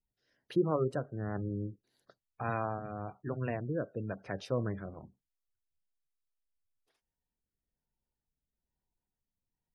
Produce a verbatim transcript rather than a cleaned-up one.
พี่พอรู้จักงานอ่าโรงแรมที่แบบเป็นแบบ casual ไหมครับผม